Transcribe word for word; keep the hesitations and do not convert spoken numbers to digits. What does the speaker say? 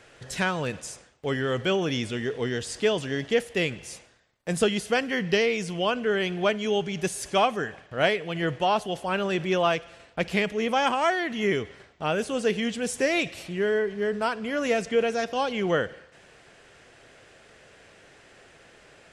talents or your abilities or your, or your skills or your giftings. And so you spend your days wondering when you will be discovered, right? When your boss will finally be like, I can't believe I hired you. Uh, this was a huge mistake. You're, you're not nearly as good as I thought you were.